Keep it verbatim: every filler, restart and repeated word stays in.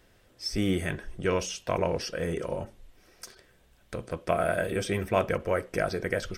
siihen, jos talous ei ole, tota, tai jos inflaatio poikkeaa siitä keskus,